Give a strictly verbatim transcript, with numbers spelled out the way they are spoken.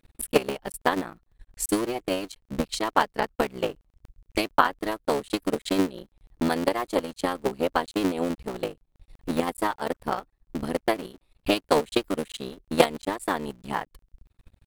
केले असताना सूर्यतेज भिक्षापात्रात पडले. ते पात्र कौशिक ऋषींनी मंदराचलीच्या गुहेपाशी नेऊन ठेवले. याचा अर्थ भर्तरी हे कौशिक ऋषी यांच्या सानिध्यात